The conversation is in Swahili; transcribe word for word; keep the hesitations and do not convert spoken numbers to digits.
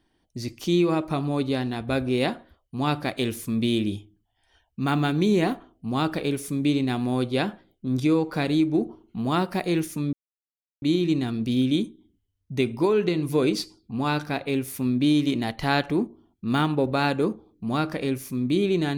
zikiwa pamoja na Bagea mwaka elfu mbili. Mamma Mia mwaka elfu mbili na moja, Njoo Karibu mwaka elfu mbili na mbili, The Golden Voice mwaka elfu mbili na tatu, Mambo Bado mwaka elfu mbili na